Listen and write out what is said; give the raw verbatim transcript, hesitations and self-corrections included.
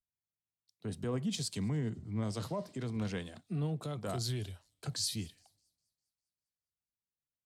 То есть биологически мы на захват и размножение. Ну, как да. звери. Как звери.